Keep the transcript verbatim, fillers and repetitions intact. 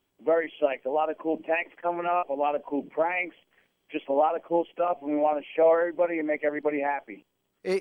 Very psyched. A lot of cool tanks coming up, a lot of cool pranks, just a lot of cool stuff, and we want to show everybody and make everybody happy.